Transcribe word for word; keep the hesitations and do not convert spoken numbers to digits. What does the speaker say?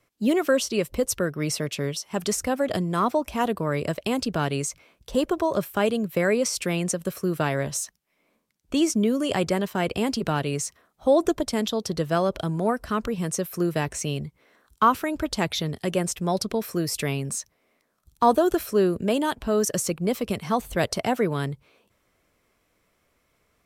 University of Pittsburgh researchers have discovered a novel category of antibodies capable of fighting various strains of the flu virus. These newly identified antibodies hold the potential to develop a more comprehensive flu vaccine, offering protection against multiple flu strains. Although the flu may not pose a significant health threat to everyone,